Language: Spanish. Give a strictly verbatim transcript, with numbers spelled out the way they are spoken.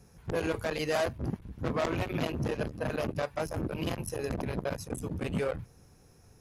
La localidad probablemente data de la etapa santoniense del Cretácico superior.